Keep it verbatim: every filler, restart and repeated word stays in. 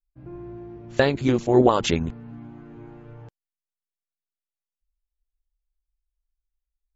Thank you for watching.